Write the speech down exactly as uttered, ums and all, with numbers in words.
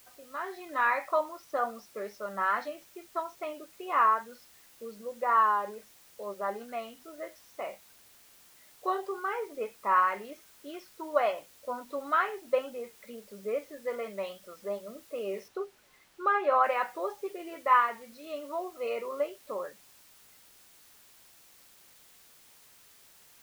Imaginar como são os personagens que estão sendo criados, os lugares, os alimentos, etcétera. Quanto mais detalhes, isto é, quanto mais bem descritos esses elementos em um texto, maior é a possibilidade de envolver o leitor.